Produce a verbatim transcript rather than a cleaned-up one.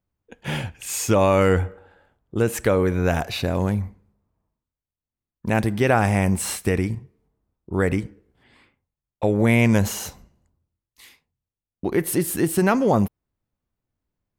So let's go with that, shall we? Now, to get our hands steady, ready, awareness. Well, it's it's it's the number one.